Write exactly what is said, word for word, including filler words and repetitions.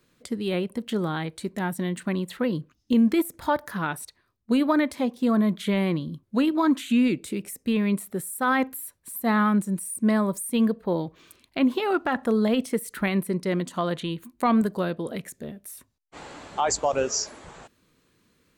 to the eighth of July, two thousand twenty-three. In this podcast, we want to take you on a journey. We want you to experience the sights, sounds, and smell of Singapore and hear about the latest trends in dermatology from the global experts. Eye spotters.